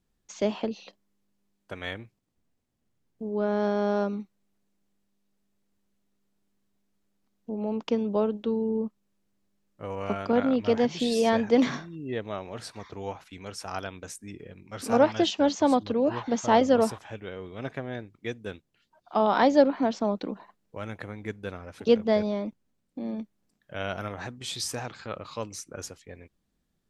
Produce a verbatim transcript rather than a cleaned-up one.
الساحل. تمام. و... وممكن برضو هو انا فكرني ما كده في بحبش ايه الساحل عندنا. في م- مرسى مطروح، في مرسى علم، بس دي مرسى ما علم روحتش مشتى، مرسى مرسى مطروح مطروح بس آه، عايزة مصيف اروح. حلو قوي، وانا كمان جدا. اه عايزة اروح مرسى مطروح وانا كمان جدا على فكرة جدا بجد. يعني. مم. آه، انا ما بحبش الساحل خ- خالص للاسف يعني.